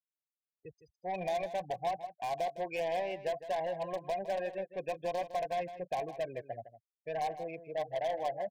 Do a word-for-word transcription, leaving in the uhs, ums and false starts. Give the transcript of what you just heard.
इसको नल का बहुत आदत हो गया है, जब चाहे हम लोग बंद कर देते हैं, इसको जब जरूरत पड़ता है इसको चालू कर लेते हैं। फिलहाल तो ये पूरा भरा हुआ है।